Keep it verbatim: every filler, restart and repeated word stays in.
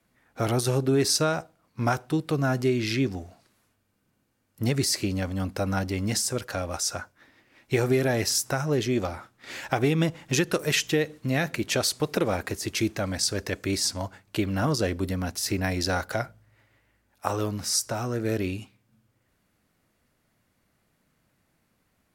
rozhoduje sa mať túto nádej živú. Nevyschýňa v ňom tá nádej, nesvrkáva sa. Jeho viera je stále živá. A vieme, že to ešte nejaký čas potrvá, keď si čítame Sväté písmo, kým naozaj bude mať syna Izáka, ale on stále verí.